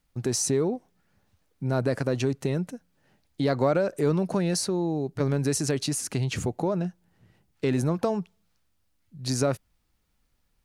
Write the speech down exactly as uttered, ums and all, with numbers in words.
Aconteceu na década de oitenta. E agora eu não conheço, pelo menos esses artistas que a gente focou, né? Eles não estão desafiando